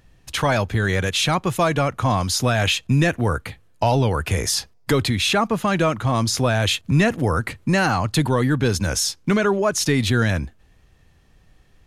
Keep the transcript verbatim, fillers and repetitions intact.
Trial period at shopify.com slash network, all lowercase. Go to shopify.com slash network now to grow your business, no matter what stage you're in.